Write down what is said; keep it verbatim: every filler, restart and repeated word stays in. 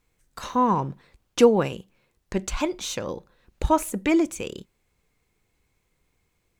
calm, joy, potential, possibility.